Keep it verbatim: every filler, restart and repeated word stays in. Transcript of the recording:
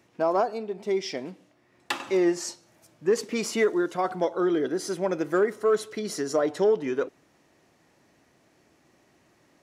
Now that indentation is this piece here we were talking about earlier. This is one of the very first pieces I told you that